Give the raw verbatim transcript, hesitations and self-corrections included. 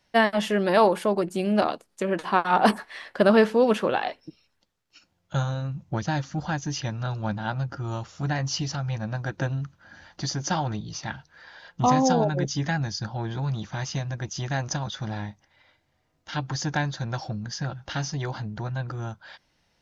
但是没有受过精的，就是它可能会孵不出来。嗯，我在孵化之前呢，我拿那个孵蛋器上面的那个灯，就是照了一下。你在照那个哦，鸡蛋的时候，如果你发现那个鸡蛋照出来，它不是单纯的红色，它是有很多那个